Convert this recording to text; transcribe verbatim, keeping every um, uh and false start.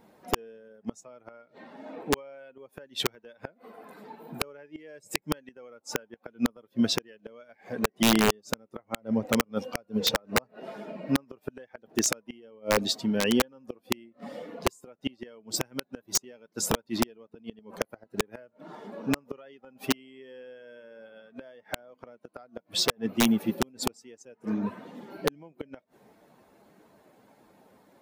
مسارها والوفاء لشهدائها. الدورة هذه استكمال لدورات سابقة للنظر في مشاريع اللوائح التي سنطرحها على مؤتمرنا القادم إن شاء الله. ننظر في اللائحة الاقتصادية والاجتماعية، ننظر في الاستراتيجية ومساهمتنا في صياغة الاستراتيجية الوطنية لمكافحة الإرهاب، ننظر أيضا في لائحة أخرى تتعلق بالشأن الديني في تونس والسياسات الممكن